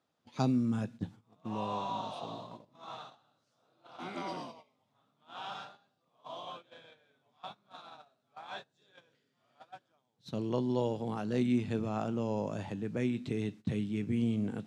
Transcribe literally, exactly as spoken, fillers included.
محمد. اللهم صل صلى الله عليه وعلى أهل بيته الطيبين